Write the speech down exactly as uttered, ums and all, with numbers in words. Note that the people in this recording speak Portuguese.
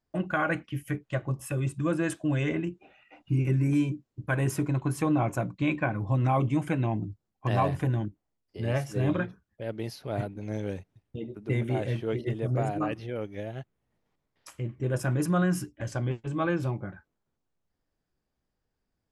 Um cara que, fe- que aconteceu isso duas vezes com ele e ele pareceu que não aconteceu nada, sabe quem, cara? O Ronaldinho Fenômeno. Ronaldo É, Fenômeno, né? esse Você daí lembra? foi abençoado, né, velho? Ele Todo mundo teve, ele achou que teve ele ia essa parar mesma, de jogar. ele teve essa mesma, les- essa mesma lesão, cara.